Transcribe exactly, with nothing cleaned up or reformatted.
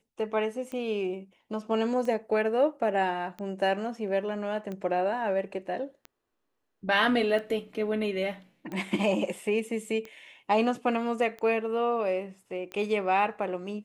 ¿Te parece si nos ponemos de acuerdo para juntarnos y ver la nueva temporada? A ver qué tal. Va, me late, qué buena idea. Sí, sí, sí. Ahí nos ponemos de acuerdo, este, qué llevar, palomitas.